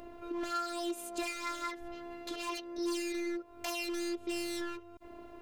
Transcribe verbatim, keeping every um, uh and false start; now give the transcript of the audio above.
My staff, get you anything?